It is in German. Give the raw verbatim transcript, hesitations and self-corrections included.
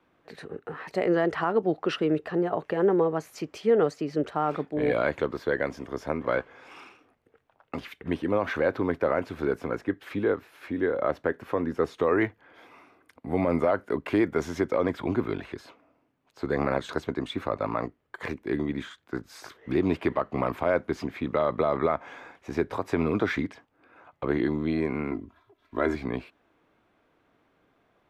hat er in sein Tagebuch geschrieben. Ich kann ja auch gerne mal was zitieren aus diesem Tagebuch. Ja, ich glaube, das wäre ganz interessant, weil ich mich immer noch schwer tue, mich da reinzuversetzen. Weil es gibt viele, viele Aspekte von dieser Story, wo man sagt, okay, das ist jetzt auch nichts Ungewöhnliches. Zu denken, man hat Stress mit dem Stiefvater, man kriegt irgendwie die, das Leben nicht gebacken, man feiert ein bisschen viel, bla bla bla. Es ist ja trotzdem ein Unterschied, aber irgendwie ein, weiß ich nicht.